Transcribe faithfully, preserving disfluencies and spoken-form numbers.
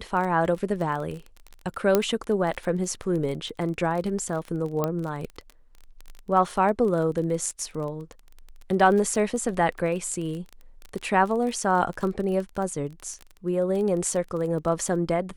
far out over the valley, a crow shook the wet from his plumage and dried himself in the warm light, while far below the mists rolled, and on the surface of that grey sea, the traveller saw a company of buzzards, wheeling and circling above some dead